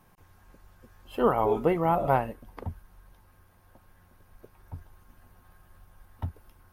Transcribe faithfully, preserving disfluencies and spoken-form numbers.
Sure, I will be right back.